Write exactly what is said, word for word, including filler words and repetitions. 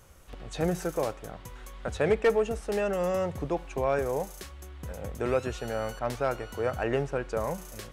재밌을 것 같아요. 재밌게 보셨으면은 구독, 좋아요 눌러주시면 감사하겠고요. 알림 설정